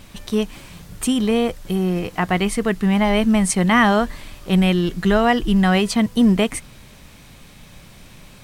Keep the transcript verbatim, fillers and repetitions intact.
es que Chile eh, aparece por primera vez mencionado en el Global Innovation Index,